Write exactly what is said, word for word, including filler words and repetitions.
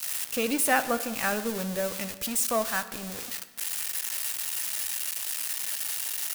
Katie sat looking out of the window in a peaceful, happy mood.